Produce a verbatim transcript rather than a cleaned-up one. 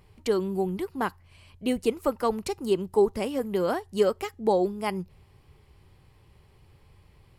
trượng nguồn nước mặt, điều chỉnh phân công trách nhiệm cụ thể hơn nữa giữa các bộ ngành.